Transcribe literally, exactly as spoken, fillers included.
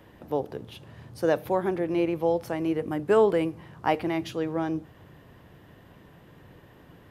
voltage. So that four hundred eighty volts I need at my building, I can actually run